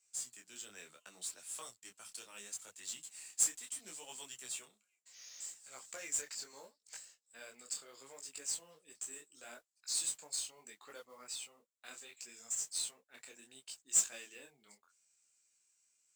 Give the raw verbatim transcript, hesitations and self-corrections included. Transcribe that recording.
Cité de Genève annonce la fin des partenariats stratégiques. C'était une de vos revendications? Alors pas exactement. Euh, notre revendication était la suspension des collaborations avec les institutions académiques israéliennes, donc